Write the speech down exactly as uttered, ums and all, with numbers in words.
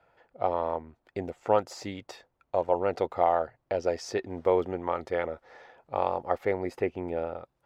um, in the front seat of a rental car as I sit in Bozeman, Montana. Um, our family's taking a,